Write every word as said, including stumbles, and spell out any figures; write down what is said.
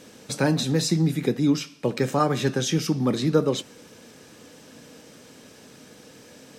estanys més significatius pel que fa a vegetació submergida dels